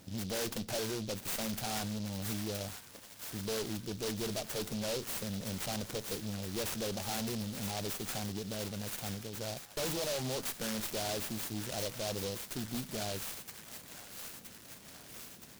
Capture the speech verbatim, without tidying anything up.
he's very competitive, but at the same time, you know, he uh, he's very he's very good about taking notes and, and trying to put the, you know, yesterday behind him, and, and obviously trying to get better the next time he goes out. So he's one of our more experienced guys. He's, he's out of out of the two deep guys.